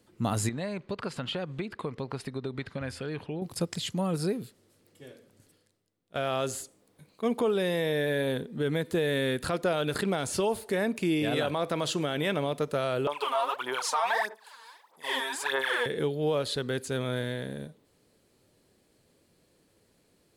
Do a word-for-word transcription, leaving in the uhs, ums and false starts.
מאזיני פודקאסט, אנשי הביטקוין, פודקאסט איגוד הביטקוין הישראלי, יוכלו קצת לשמוע על זיו. כן. אז קודם כל, באמת, התחלת, נתחיל מהסוף, כן? כי אמרת משהו מעניין, אמרת את הלונדון אר דאבליו אס Summit, זה אירוע שבעצם...